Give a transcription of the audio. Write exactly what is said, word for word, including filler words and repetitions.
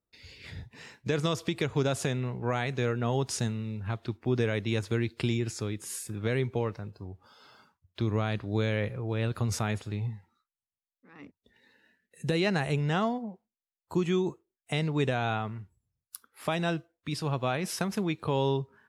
There's no speaker who doesn't write their notes and have to put their ideas very clear. So it's very important to to write well, well concisely. Right. Diana, and now could you end with a final piece of advice, something we call